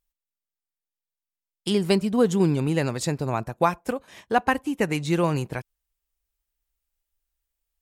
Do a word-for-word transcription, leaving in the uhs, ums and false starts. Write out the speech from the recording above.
Il ventidue giugno millenovecentonovantaquattro la partita dei gironi tra